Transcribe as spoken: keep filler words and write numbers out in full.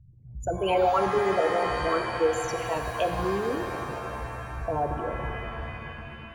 Something I don't want to do is I don't want this to have any audio.